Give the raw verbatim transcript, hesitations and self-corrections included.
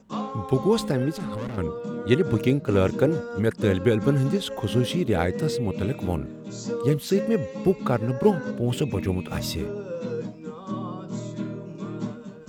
بہٕ گوس تمہ وز حٲران ییٚلہ بُکِنگ کلرکن مےٚ طٲلب علمن ہنٛدس خصوصی رعایتس متعلق ووٚن ییٚمہ سۭتۍ مےٚ بک کرنہٕ برٛونٛہہ پونسہٕ بچومت آسہ ہے۔